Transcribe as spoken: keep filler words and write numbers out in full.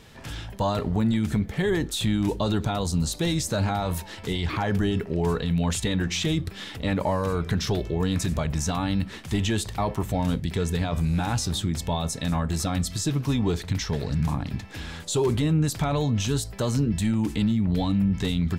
But when you compare it to other paddles in the space that have a hybrid or a more standard shape and are control oriented by design, they just outperform it because they have massive sweet spots and are designed specifically with control in mind. So again, this paddle just doesn't do any one thing